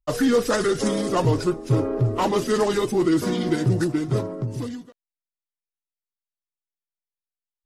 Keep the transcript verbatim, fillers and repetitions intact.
I feel excited too, I'm a trip trip. I'ma sit on your Twitter, see they Google it up. So you